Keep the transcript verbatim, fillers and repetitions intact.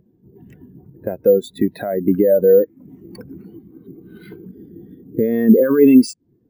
Got those two tied together. And everything's